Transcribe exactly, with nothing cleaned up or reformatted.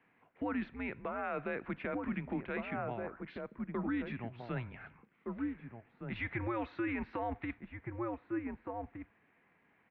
What is meant by that which I put in quotation marks, original sin. As you can well see in Psalm fifty, as you can well see in Psalm fifty.